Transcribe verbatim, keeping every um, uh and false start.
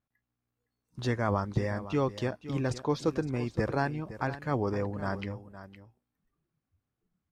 Llegaban de Antioquía y las costas del Mediterráneo al cabo de un año.